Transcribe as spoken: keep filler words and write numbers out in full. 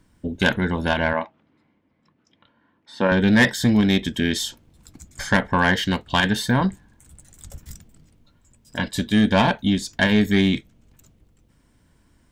we'll get rid of that error. So the next thing we need to do is preparation of play the sound. And to do that, use A V